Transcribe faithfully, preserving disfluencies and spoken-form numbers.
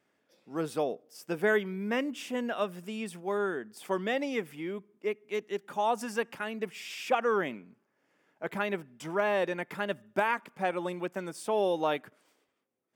results. The very mention of these words, for many of you, it, it, it causes a kind of shuddering, a kind of dread, and a kind of backpedaling within the soul, like,